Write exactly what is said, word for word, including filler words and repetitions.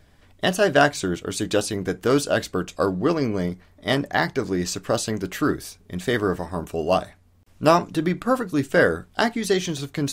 Anti-vaxxers are suggesting that those experts are willingly and actively suppressing the truth in favor of a harmful lie. Now, to be perfectly fair, accusations of conspiracy